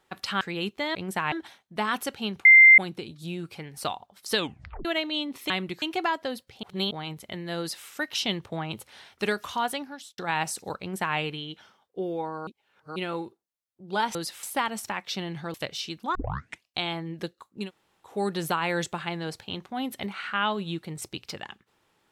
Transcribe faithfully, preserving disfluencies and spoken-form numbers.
have time to create them, anxiety, that's a pain point that you can solve. So, you know what I mean? Time to think about those pain points and those friction points that are causing her stress or anxiety or, you know, less those satisfaction in her that she'd like, and the, you know, core desires behind those pain points and how you can speak to them.